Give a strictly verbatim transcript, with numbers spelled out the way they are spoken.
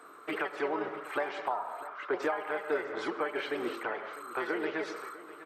Applikation Flashpower. Spezialkräfte Supergeschwindigkeit. Persönliches